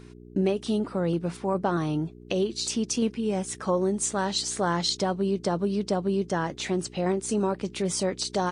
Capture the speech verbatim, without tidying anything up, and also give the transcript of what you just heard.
Make inquiry before buying. H T T P S colon slash slash w w w dot transparency market research dot